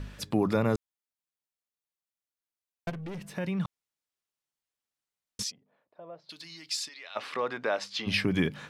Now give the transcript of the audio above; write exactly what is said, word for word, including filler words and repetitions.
بردن از در بهترین توسط یک سری افراد دستچین شده